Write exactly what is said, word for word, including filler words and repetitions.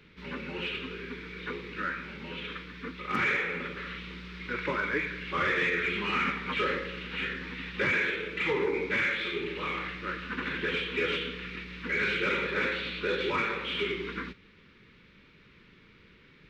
Almost, right. Almost. I own the five acres. Five acres is mine. That's right. That is total, absolute lie. Right. Yes, yes. And that's, that's, that's lifeless too.